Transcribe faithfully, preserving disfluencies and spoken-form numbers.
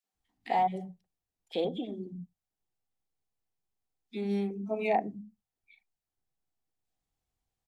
À, thế thì ừm, công nhận.